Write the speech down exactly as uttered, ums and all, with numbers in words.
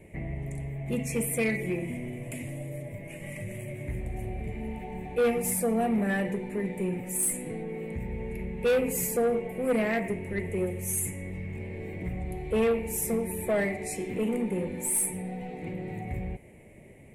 e te servir. Eu sou amado por Deus. Eu sou curado por Deus. Eu sou forte em Deus.